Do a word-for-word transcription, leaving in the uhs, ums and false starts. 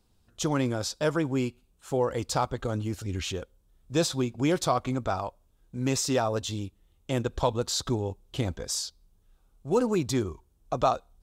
joining us every week for a topic on youth leadership. This week, we are talking about missiology and the public school campus. What do we do about